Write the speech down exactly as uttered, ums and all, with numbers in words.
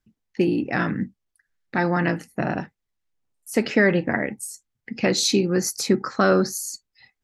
the um, by one of the security guards because she was too close